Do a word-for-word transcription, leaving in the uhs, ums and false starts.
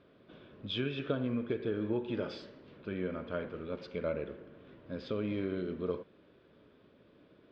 十字架に向けて動き出すというようなタイトルが付けられる、そういうブロック。